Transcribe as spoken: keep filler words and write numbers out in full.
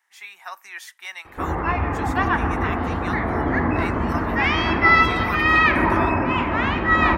healthier skin and coat, just looking and acting younger. They love it.